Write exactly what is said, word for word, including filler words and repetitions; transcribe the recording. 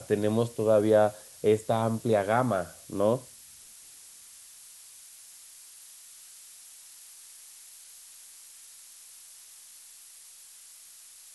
tenemos todavía esta amplia gama, ¿no?